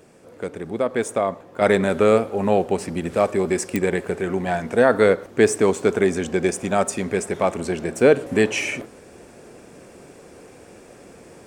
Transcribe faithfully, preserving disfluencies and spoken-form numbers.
către Budapesta, care ne dă o nouă posibilitate, o deschidere către lumea întreagă, peste o sută treizeci de destinații în peste patruzeci de țări. Deci